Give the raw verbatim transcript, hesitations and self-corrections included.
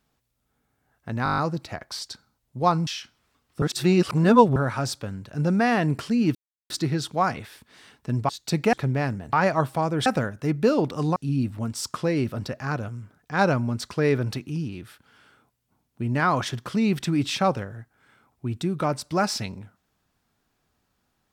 And now the text. Once, her husband, and the man cleaves to his wife. Then by to get commandment, by our fathers together, they build a life. Eve once clave unto Adam, Adam once clave unto Eve. We now should cleave to each other. We do God's blessing.